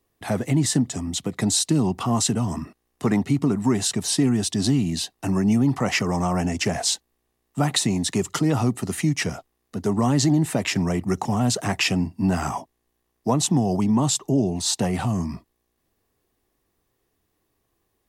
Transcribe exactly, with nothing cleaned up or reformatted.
have any symptoms but can still pass it on, putting people at risk of serious disease and renewing pressure on our N H S. Vaccines give clear hope for the future, but the rising infection rate requires action now. Once more, we must all stay home.